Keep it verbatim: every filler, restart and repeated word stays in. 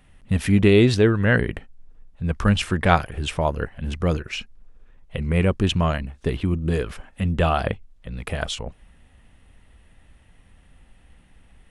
In a few days they were married, and the prince forgot his father and his brothers, and made up his mind that he would live and die in the castle.